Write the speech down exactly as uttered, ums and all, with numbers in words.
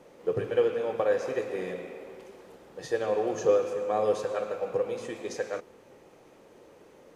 Lo primero que tengo para decir es que me llena de orgullo haber firmado esa carta de compromiso y que esa carta